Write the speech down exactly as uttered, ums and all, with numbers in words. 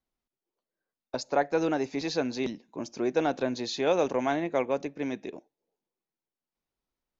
Es tracta d'un edifici senzill, construït en la transició del romànic al gòtic primitiu.